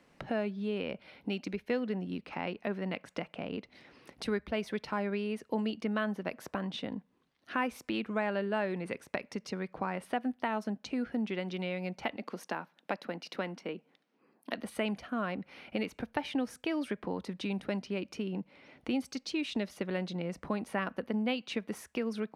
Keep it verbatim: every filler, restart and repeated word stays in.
per year need to be filled in the U K over the next decade to replace retirees or meet demands of expansion. High-speed rail alone is expected to require seven thousand two hundred engineering and technical staff by twenty twenty. At the same time, in its Professional Skills Report of June twenty eighteen, the Institution of Civil Engineers points out that the nature of the skills required